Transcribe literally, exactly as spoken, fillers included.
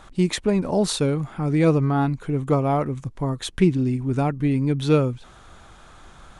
He explained also how the other man could have got out of the park speedily without being observed.